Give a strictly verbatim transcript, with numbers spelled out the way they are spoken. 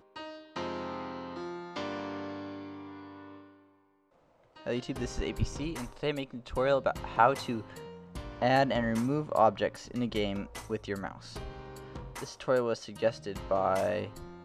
Hello YouTube, this is A B C, and today I'm making a tutorial about how to add and remove objects in a game with your mouse. This tutorial was suggested by